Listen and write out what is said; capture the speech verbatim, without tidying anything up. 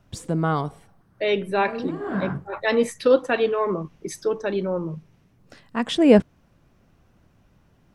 the mouth. Exactly. Yeah. exactly. And it's totally normal. It's totally normal. Actually, a